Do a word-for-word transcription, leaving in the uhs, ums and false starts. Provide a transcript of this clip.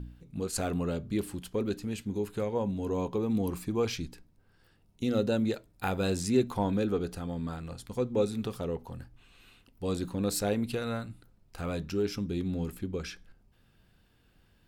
سرمربی فوتبال به تیمش میگفت که آقا مراقب مورفی باشید، این آدم یه عوضی کامل و به تمام معناست، میخواد بازیتون رو خراب کنه. بازیکن‌ها سعی میکردن توجهشون به این مورفی باشه.